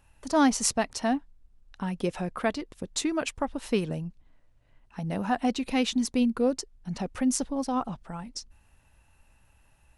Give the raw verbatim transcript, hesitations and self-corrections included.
That I suspect her? I give her credit for too much proper feeling. I know her education has been good, and her principles are upright.